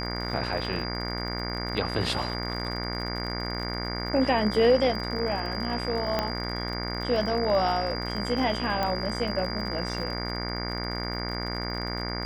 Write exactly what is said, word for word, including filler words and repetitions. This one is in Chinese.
还还是要分手？我感觉有点突然。他说觉得我脾气太差了，我们性格不合适。